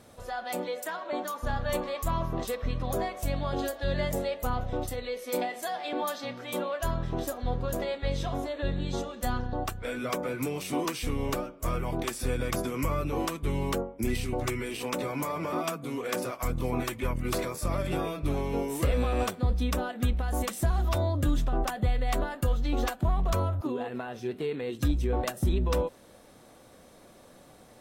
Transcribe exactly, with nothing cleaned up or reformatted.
Avec les armes et danse avec les pafs. J'ai pris ton ex et moi je te laisse les pafs. J'ai laissé Elsa et moi j'ai pris Lola. Sur mon côté méchant c'est le Michouda. Elle l'appelle mon chouchou, alors que c'est l'ex de Manodo. Michou plus méchant qu'un Mamadou. Elsa a tourné bien plus qu'un Saviendo. C'est moi maintenant qui va lui passer le savon doux. J'parle pas d'M M A quand j'dis que j'apprends pas le coup. Elle m'a jeté mais j'dis Dieu merci beau.